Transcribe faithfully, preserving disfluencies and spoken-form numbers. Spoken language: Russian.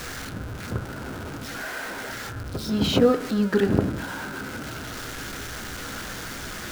еще игры